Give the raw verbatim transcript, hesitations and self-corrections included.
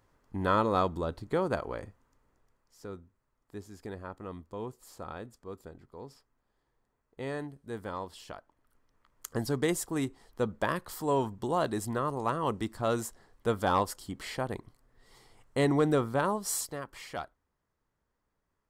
not allow blood to go that way. So this is going to happen on both sides, both ventricles, and the valve's shut. And so basically the backflow of blood is not allowed because the valves keep shutting. And when the valves snap shut,